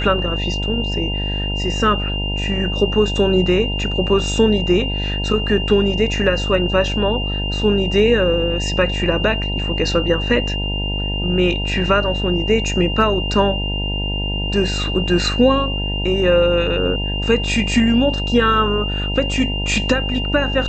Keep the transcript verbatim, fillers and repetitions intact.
plein de graphistons, c'est c'est simple. Tu proposes ton idée, tu proposes son idée, sauf que ton idée, tu la soignes vachement. Son idée, euh, c'est pas que tu la bâcles, il faut qu'elle soit bien faite, mais tu vas dans son idée, tu mets pas autant de, so- de soins, et euh, en fait, tu, tu lui montres qu'il y a un... En fait, tu, tu t'appliques pas à faire